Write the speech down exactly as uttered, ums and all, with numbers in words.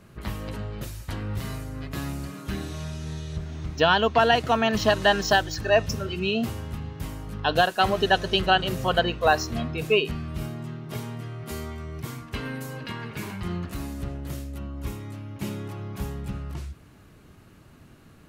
Jangan lupa like, comment, share, dan subscribe channel ini agar kamu tidak ketinggalan info dari Klasmen T V.